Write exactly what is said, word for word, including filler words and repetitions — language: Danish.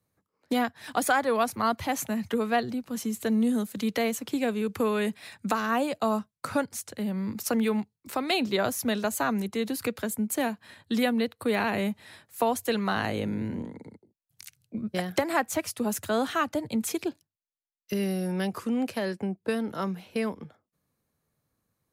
Ja, og så er det jo også meget passende, at du har valgt lige præcis den nyhed, fordi i dag så kigger vi jo på øh, veje og kunst, øh, som jo formentlig også smelter sammen i det, du skal præsentere lige om lidt, kunne jeg øh, forestille mig. Øh, ja. Den her tekst, du har skrevet, har den en titel? Øh, man kunne kalde den Bøn om hævn.